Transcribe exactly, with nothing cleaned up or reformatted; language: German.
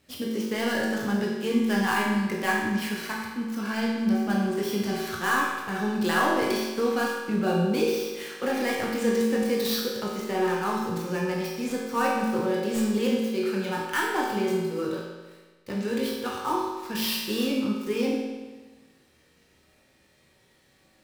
mit sich selber ist, dass man beginnt, seine eigenen Gedanken nicht für Fakten zu halten, dass man sich hinterfragt, warum glaube ich sowas über mich, oder vielleicht auch dieser distanzierte Schritt aus sich selber heraus und zu sagen, wenn ich diese Zeugnisse oder diesen Lebensweg von jemand anders lesen würde, dann würde ich doch auch verstehen und sehen,